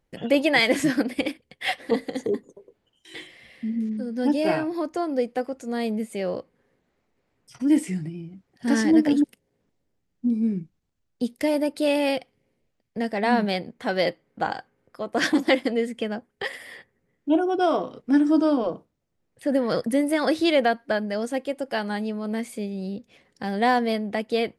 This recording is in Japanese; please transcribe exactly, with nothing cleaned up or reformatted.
できないですよね。そうそう。うそん、う、ゲームなんか、ほとんど行ったことないんですよ。そうですよね。はい。なんかい私もだ、うんうん。一回だけ、なんかラーうん。メン食べたことがあるんですけど。なるほど、なるほど。そう、でも全然お昼だったんで、お酒とか何もなしに、あの、ラーメンだけ